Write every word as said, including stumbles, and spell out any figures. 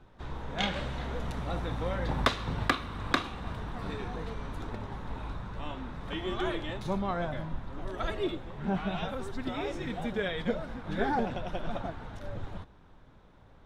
Yeah, that's important. Um, are you going to do it again? One more round. Okay. Alrighty. That was pretty easy today. Yeah.